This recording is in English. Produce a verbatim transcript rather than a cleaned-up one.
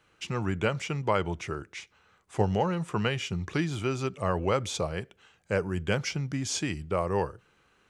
Redemption Bible Church. For more information, please visit our website at redemption b c dot org.